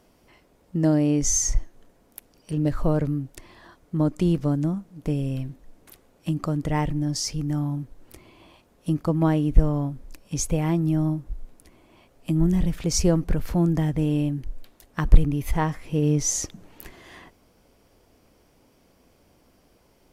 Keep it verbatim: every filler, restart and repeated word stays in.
no es el mejor motivo, ¿no?, de encontrarnos, sino en cómo ha ido este año, en una reflexión profunda de aprendizajes,